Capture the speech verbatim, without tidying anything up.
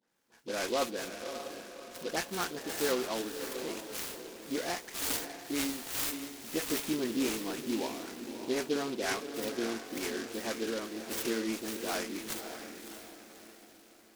But I love them. But that's not necessarily always the case. Your ex is just a human being like you are. They have their own doubts, they have their own fears, they have their own insecurities, anxieties.